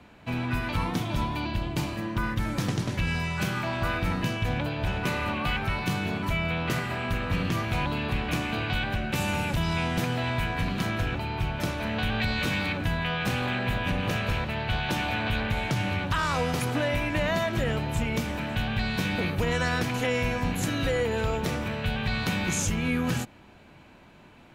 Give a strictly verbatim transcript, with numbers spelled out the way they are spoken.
When I came to live, she was